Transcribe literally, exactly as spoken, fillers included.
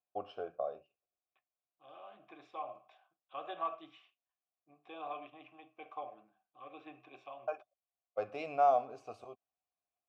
Rotschelteich. Ah, interessant. Ah, den hatte ich den habe ich nicht mitbekommen. Ah, das ist interessant. Bei den Namen ist das so